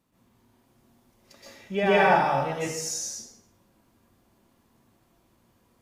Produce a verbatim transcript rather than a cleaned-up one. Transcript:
Yeah, yeah it's, it's